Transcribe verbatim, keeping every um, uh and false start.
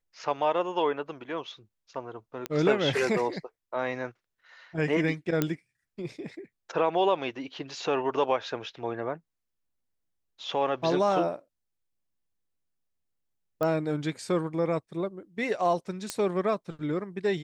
Samara'da da oynadım biliyor musun? Sanırım. Böyle Öyle kısa bir mi? sürede olsa. Aynen. Belki Neydi? denk geldik. Tramola mıydı? İkinci serverda başlamıştım oyuna ben. Sonra bizim kul... Allah, ben önceki serverları hatırlamıyorum. Bir altıncı serverı hatırlıyorum. Bir de